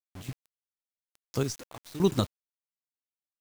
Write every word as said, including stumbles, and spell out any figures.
To jest absolutna